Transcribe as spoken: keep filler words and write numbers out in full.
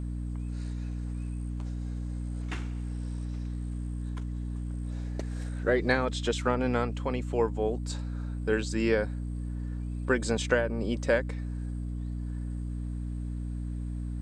Right now it's just running on twenty-four volts. There's the uh, Briggs and Stratton E-Tech.